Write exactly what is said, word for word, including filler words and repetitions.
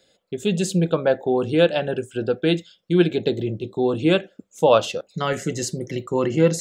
If you just come back over here and refresh the page, you will get a green tick over here for sure. Now if you just click over here,